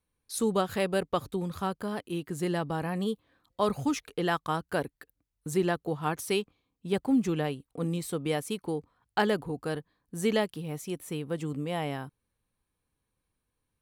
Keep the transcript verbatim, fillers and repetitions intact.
صوبہ خیبر پختونخوا کا ایک ضلع بارانی اور خشک علاقہ کرک ضلع کوہاٹ سے یکم جولائی انیس سو بیاسی کو الگ ہو کر ضلع کی حیثیت سے وجود میں آیا ۔